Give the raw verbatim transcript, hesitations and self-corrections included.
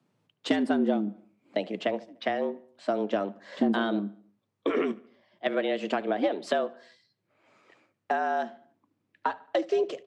Chan Sung-jung. Thank you, Chang, Chan Sung-jung. Um, everybody knows you're talking about him. So uh, I, I think